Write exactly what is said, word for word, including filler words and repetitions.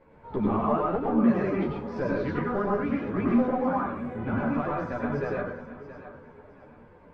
To mobile phone message says zero four three three four one nine five seven seven.